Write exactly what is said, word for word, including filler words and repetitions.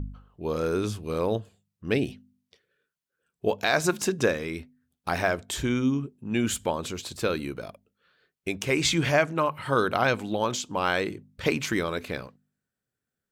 was, well, me. Well, as of today, I have two new sponsors to tell you about. In case you have not heard, I have launched my Patreon account.